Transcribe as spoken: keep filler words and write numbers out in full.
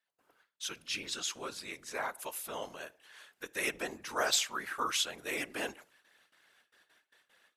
So Jesus was the exact fulfillment that they had been dress rehearsing. They had been